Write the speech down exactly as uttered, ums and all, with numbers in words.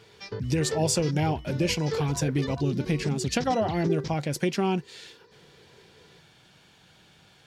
There's also now additional content being uploaded to Patreon. So check out our I Am There podcast Patreon.